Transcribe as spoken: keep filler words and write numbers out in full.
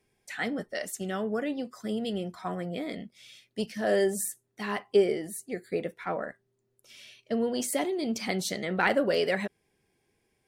time with this? You know, what are you claiming and calling in? Because that is your creative power. And when we set an intention, and by the way, there have